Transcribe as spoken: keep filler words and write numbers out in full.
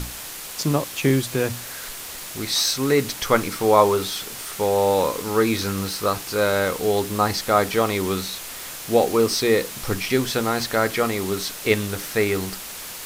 It's not Tuesday. We slid twenty-four hours for reasons that uh, old Nice Guy Johnny was, what we'll say, producer Nice Guy Johnny was in the field.